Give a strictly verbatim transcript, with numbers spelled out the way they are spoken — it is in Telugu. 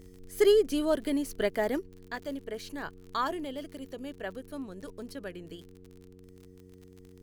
శ్రీ జిఓర్గనిస్ ప్రకారం, అతని ప్రశ్న ఆరు నెలల క్రితమే ప్రభుత్వం ముందు ఉంచబడింది.